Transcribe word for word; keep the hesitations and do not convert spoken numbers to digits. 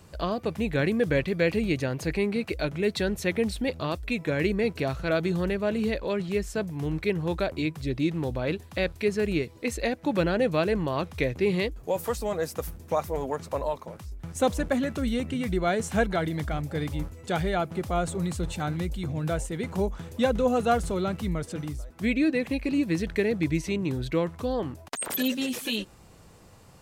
आप अपनी गाड़ी में बैठे बैठे ये जान सकेंगे कि अगले चंद सेकंड्स में आपकी गाड़ी में क्या खराबी होने वाली है, और ये सब मुमकिन होगा एक जदीद मोबाइल ऐप के जरिए। इस ऐप को बनाने वाले मार्क कहते हैं, सबसे पहले तो ये कि ये डिवाइस हर गाड़ी में काम करेगी, चाहे आपके पास उन्नीस सौ छियानवे की होंडा सिविक हो या दो हज़ार सोलह की मर्सिडीज। वीडियो देखने के लिए विजिट करें B B C news dot com. B B C